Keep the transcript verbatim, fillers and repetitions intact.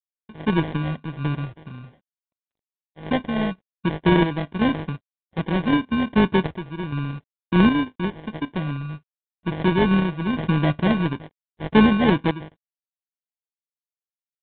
Совершена избирательно. Всякая история вопроса отражает некую точку зрения, имеет место читания. И сегодня излишне доказывать, что любой